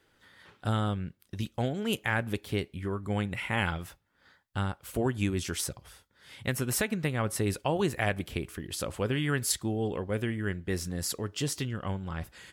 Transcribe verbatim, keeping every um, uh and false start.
um, the only advocate you're going to have uh, for you is yourself. And so the second thing I would say is always advocate for yourself, whether you're in school or whether you're in business or just in your own life.